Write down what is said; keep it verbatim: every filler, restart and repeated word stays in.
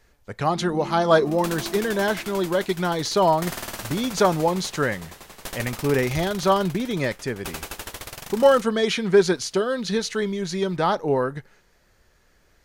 The concert will highlight Warner's internationally recognized song, Beads on One String, and include a hands-on beading activity. For more information, visit stearns history museum dot org.